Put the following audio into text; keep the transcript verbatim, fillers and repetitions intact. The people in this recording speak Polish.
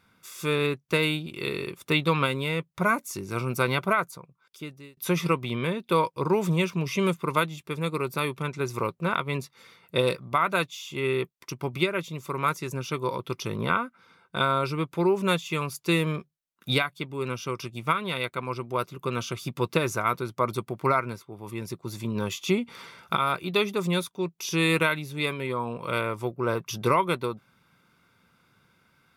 w tej, w tej domenie pracy, zarządzania pracą. Kiedy coś robimy, to również musimy wprowadzić pewnego rodzaju pętle zwrotne, a więc badać czy pobierać informacje z naszego otoczenia, żeby porównać ją z tym, jakie były nasze oczekiwania, jaka może była tylko nasza hipoteza, to jest bardzo popularne słowo w języku zwinności, i dojść do wniosku, czy realizujemy ją w ogóle, czy drogę do